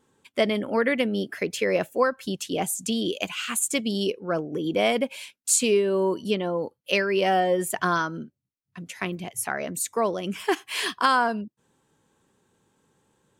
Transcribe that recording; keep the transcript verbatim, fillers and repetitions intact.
that in order to meet criteria for P T S D, it has to be related to, you know, areas, um, I'm trying to, sorry, I'm scrolling. um,